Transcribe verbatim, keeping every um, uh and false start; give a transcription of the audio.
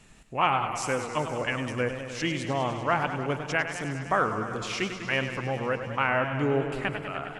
"Why," says Uncle Emsley, "she's gone riding with Jackson Bird, the sheep man from over at Mired Mule, Canada."